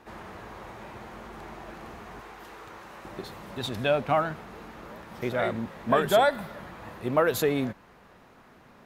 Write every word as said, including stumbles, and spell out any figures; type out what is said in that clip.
This, this is Doug Turner. He's hey, our emergency, hey, Doug. emergency